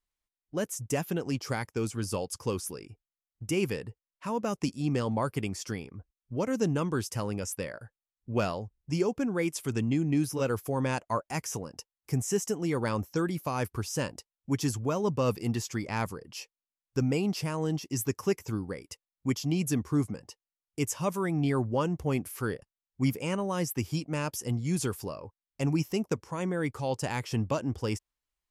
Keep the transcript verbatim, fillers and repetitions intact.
Let's definitely track those results closely. David, how about the email marketing stream? What are the numbers telling us there? Well, the open rates for the new newsletter format are excellent, consistently around thirty-five percent, which is well above industry average. The main challenge is the click-through rate, which needs improvement. It's hovering near one point four. We've analyzed the heat maps and user flow, and we think the primary call to action button placement